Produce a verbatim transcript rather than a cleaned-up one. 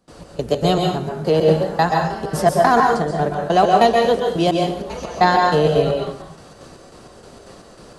que tenemos que insertarnos en el mercado laboral, pero también para eh,